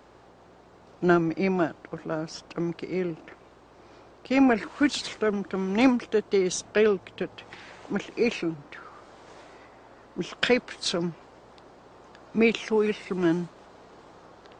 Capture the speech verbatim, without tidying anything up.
nam imat ulas tam kiil. Kimal hutslam tam nimte des qilktet mal ilund. Mal qiptsum mil huilman